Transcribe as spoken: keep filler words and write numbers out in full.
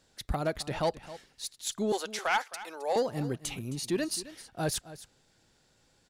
products to help schools attract, enroll, and retain students. Uh,